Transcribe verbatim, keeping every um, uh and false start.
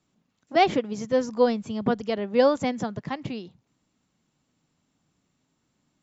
Where should visitors go in Singapore to get a real sense of the country?